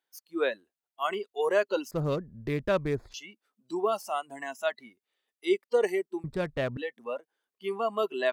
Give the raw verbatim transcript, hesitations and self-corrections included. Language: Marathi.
एसक्यूएल आणि ओरॅकलसह डेटाबेसची दुवा सांधण्यासाठी एकतर हे तुमच्या टॅबलेटवर किंवा मग लॅपटॉप